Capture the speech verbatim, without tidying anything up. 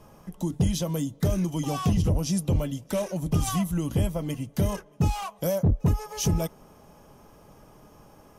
Côté jamaïcain, nouveau Yankee, je l'enregistre dans Malika. On veut tous vivre le rêve américain. Eh, je me la